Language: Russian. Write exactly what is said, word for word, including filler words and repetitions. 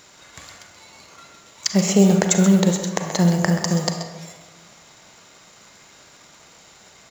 афина почему недоступен данный контент